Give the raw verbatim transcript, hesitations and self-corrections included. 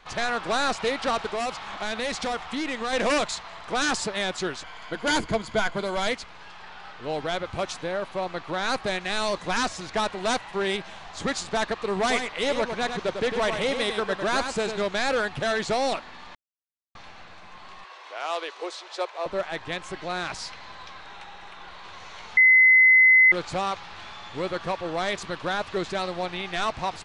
Tanner Glass, they drop the gloves, and they start feeding right hooks. Glass answers. McGrath comes back with a right. A little rabbit punch there from McGrath, and now Glass has got the left free, switches back up to the right, right able, able to connect, connect with the big, big right haymaker. haymaker. McGrath, McGrath says no matter and carries on. Now they push each other against the glass. To the top with a couple rights. McGrath goes down to one knee, now pops